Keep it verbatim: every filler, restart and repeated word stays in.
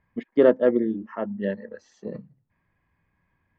مشكلة تقابل حد يعني، بس